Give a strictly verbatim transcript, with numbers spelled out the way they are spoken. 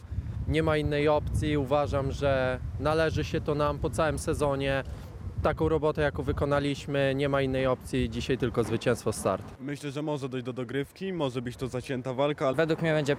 Nie ma innej opcji. Uważam, że należy się to nam po całym sezonie. Taką robotę, jaką wykonaliśmy, nie ma innej opcji. Dzisiaj tylko zwycięstwo, start. Myślę, że może dojść do dogrywki, może być to zacięta walka. Według mnie będzie